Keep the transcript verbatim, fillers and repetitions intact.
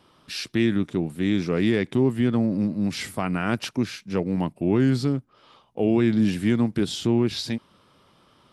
espelho que eu vejo aí é que ou viram um, uns fanáticos de alguma coisa, ou eles viram pessoas sem